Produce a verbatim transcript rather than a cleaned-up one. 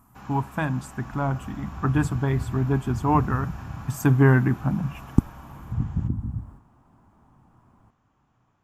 who offends the clergy or disobeys religious order is severely punished.